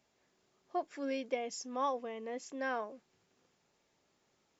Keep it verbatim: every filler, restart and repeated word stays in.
Hopefully there is more awareness now.